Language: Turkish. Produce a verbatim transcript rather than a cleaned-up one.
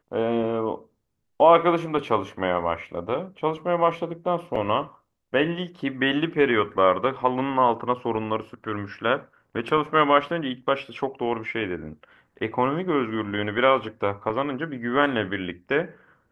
Ee, O arkadaşım da çalışmaya başladı. Çalışmaya başladıktan sonra belli ki belli periyotlarda halının altına sorunları süpürmüşler. Ve çalışmaya başlayınca ilk başta çok doğru bir şey dedin. Ekonomik özgürlüğünü birazcık daha kazanınca bir güvenle birlikte